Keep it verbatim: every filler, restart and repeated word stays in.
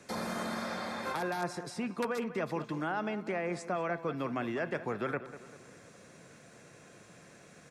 A las cinco veinte, afortunadamente a esta hora con normalidad, de acuerdo al reporte.